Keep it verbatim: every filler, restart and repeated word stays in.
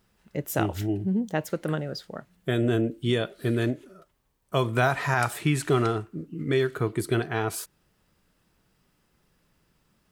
itself. Mm-hmm. Mm-hmm. That's what the money was for. And then, yeah, and then of that half, he's going to, Mayor Koch is going to ask